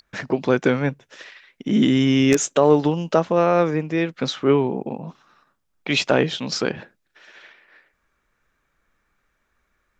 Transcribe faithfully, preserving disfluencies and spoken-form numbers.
completamente. E esse tal aluno estava a vender, penso eu, cristais, não sei.